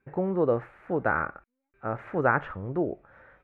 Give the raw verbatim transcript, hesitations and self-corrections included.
工作的复杂呃复杂程度